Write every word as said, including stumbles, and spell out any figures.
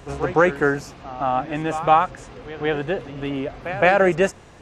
the breakers uh, in this box. We have the, the battery disc